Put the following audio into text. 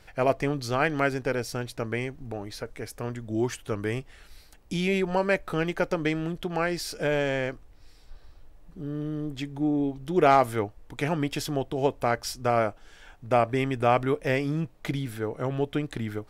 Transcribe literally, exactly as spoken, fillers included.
Ela tem um design mais interessante também. Bom, isso é questão de gosto também. E uma mecânica também muito mais, é, hum, digo, durável. Porque realmente esse motor Rotax da, da B M W é incrível. É um motor incrível.